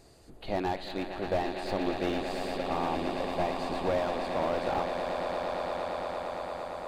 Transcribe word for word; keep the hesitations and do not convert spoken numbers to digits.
can actually prevent some of these um, effects as well, as far as